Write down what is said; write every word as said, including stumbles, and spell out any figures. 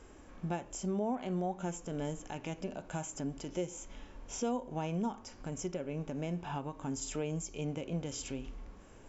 But more and more customers are getting accustomed to this, so why not, considering the manpower constraints in the industry?